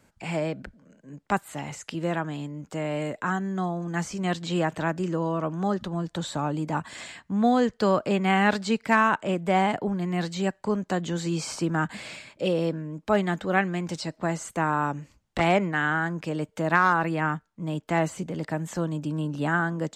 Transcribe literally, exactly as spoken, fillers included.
eh, pazzeschi, veramente, hanno una sinergia tra di loro molto molto solida, molto energica, ed è un'energia contagiosissima. E poi naturalmente c'è questa penna anche letteraria nei testi delle canzoni di Neil Young,